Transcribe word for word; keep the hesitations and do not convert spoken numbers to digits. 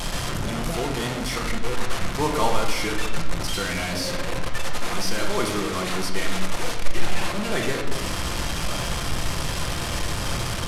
you know, full game instruction book, book, all that shit. It's very nice. Honestly, I've always really liked this game. When did I get it?